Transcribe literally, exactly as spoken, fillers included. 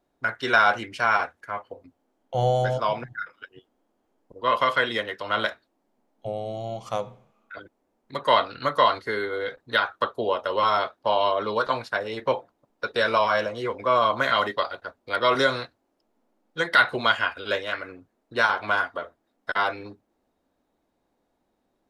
นักกีฬาทีมชาติครับผมอ๋อไปซ้อมด้วยกันอะไรอย่างนี้ผมก็ค่อยๆเรียนจากตรงนั้นแหละอ๋อครับเมื่อก่อนเมื่อก่อนคืออยากประกวดแต่ว่าพอรู้ว่าต้องใช้พวกสเตียรอยด์อะไรอย่างนี้ผมก็ไม่เอาดีกว่าครับแล้วก็เรื่องเรื่องการคุมอาหารอะไรเงี้ยมันยากมากแบบการ